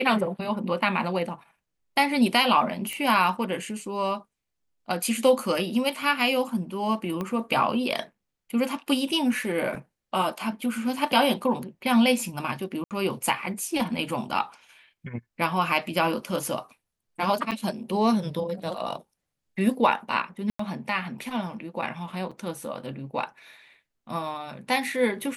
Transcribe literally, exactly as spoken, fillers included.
上走会有很多大麻的味道。但是你带老人去啊，或者是说，呃，其实都可以，因为它还有很多，比如说表演，就是它不一定是，呃，它就是说它表演各种各样类型的嘛，就比如说有杂技啊那种的，嗯然后还比较有特色。然后它很多很多的旅馆吧，就那种很大很漂亮的旅馆，然后很有特色的旅馆。嗯、但是就是